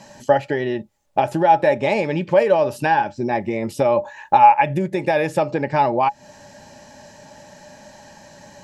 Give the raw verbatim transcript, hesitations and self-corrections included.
frustrated uh, throughout that game, and he played all the snaps in that game. So uh, I do think that is something to kind of watch.